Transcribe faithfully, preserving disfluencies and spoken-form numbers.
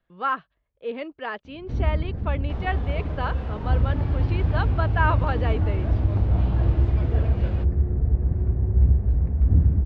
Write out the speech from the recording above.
वाह, एहन प्राचीन शैलीक फर्नीचर देखि तऽ हमर मन खुशीसँ बताह भऽ जाइत अछि।